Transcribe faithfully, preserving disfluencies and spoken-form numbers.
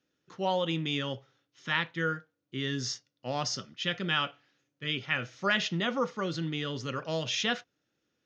quality meal. Factor is awesome. Check them out. They have fresh, never frozen meals that are all chef